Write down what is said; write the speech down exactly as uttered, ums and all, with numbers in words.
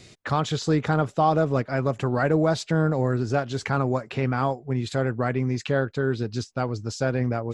consciously kind of thought of, like, I'd love to write a Western, or is that just kind of what came out when you started writing these characters? It just, that was the setting that was